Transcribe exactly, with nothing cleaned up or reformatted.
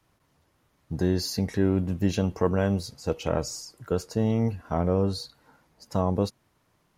These include vision problems such as ghosting, halos, starburst,